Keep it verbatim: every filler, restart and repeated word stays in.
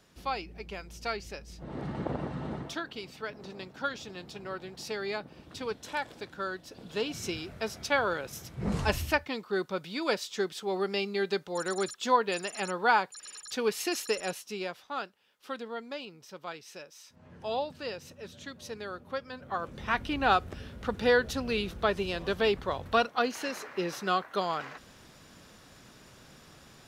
fight against ISIS. Turkey threatened an incursion into northern Syria to attack the Kurds they see as terrorists. A second group of U S troops will remain near the border with Jordan and Iraq to assist the S D F hunt for the remains of ISIS. All this as troops and their equipment are packing up, prepared to leave by the end of April. But ISIS is not gone.